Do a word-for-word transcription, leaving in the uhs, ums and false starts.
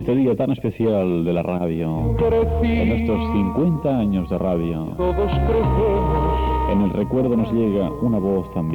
Este día tan especial de la radio, en estos cincuenta años de radio, en el recuerdo nos llega una voz también.